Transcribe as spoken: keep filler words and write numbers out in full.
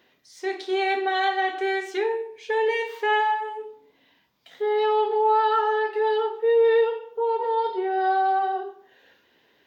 Ce qui est mal à tes yeux, je l'ai fait. Crée en moi un cœur pur, ô mon Dieu.